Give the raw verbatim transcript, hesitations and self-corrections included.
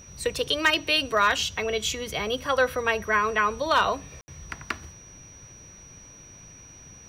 So taking my big brush, I'm going to choose any color for my ground down below.